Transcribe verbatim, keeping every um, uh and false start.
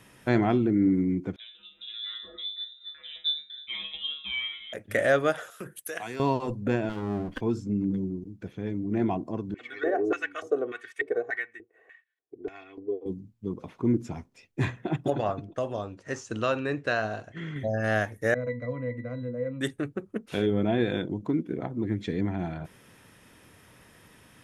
لا يا معلم انت الكآبة وبتاع. عياط بقى وحزن وانت فاهم ونايم على الارض مش طب عايز ايه تقوم. احساسك اصلا لما تفتكر الحاجات دي؟ ب- ببقى في قمة سعادتي. طبعا طبعا تحس اللي هو ان انت ياه يا رجعوني يا جدعان للايام دي. ايوه انا عايز- وكنت الواحد ما كانش قايمها